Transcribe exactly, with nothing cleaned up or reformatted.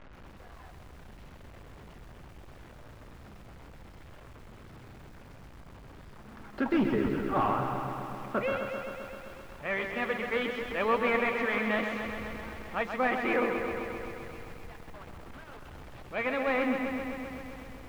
Defeated are puppets. There is never defeat. There will be a victory in this. I swear to you. We're gonna win.